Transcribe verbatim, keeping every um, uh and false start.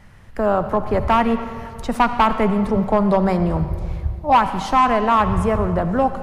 că proprietarii ce fac parte dintr-un condominiu. O afișare la vizierul de bloc